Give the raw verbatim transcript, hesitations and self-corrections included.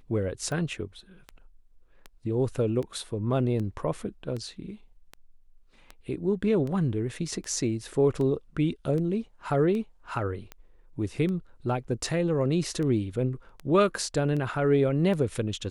Whereat Sancho observed, "The author looks for money and profit, does he? It will be a wonder if he succeeds, for it'll be only hurry, hurry, with him like the tailor on Easter Eve, and works done in a hurry are never finished